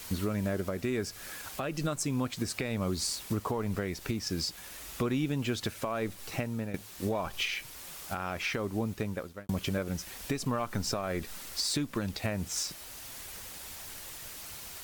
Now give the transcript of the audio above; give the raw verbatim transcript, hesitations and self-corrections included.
was running out of ideas. I did not see much of this game. I was recording various pieces, but even just a five, ten minute watch uh, showed one thing that was very much in evidence. This Moroccan side, super intense,